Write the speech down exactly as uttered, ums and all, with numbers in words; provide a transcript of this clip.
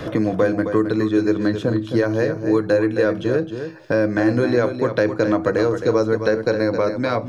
आपके मोबाइल में टोटली जो इधर मेंशन किया है वो डायरेक्टली आप जो है मैनुअली आपको टाइप करना पड़ेगा। उसके बाद में टाइप करने के बाद में आप